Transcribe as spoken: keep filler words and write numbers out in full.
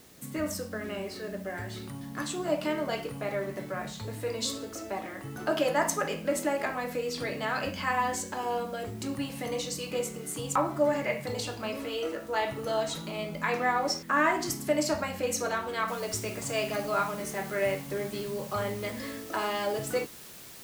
Still super nice with the brush. Actually, I kind of like it better with the brush. The finish looks better. Okay, that's what it looks like on my face right now. It has um, a dewy finish, as you guys can see. I will go ahead and finish up my face, apply blush and eyebrows. I just finished up my face. Wala muna akong lipstick kasi gagawa ako ng separate review on uh, lipstick.